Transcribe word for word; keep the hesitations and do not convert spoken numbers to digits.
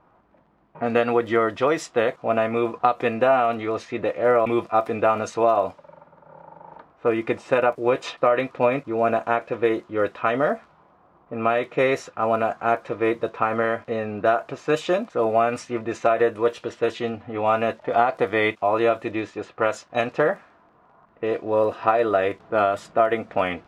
And then with your joystick, when I move up and down, you'll see the arrow move up and down as well. So you could set up which starting point you want to activate your timer. In my case, I want to activate the timer in that position. So once you've decided which position you want it to activate, all you have to do is just press enter. It will highlight the starting point.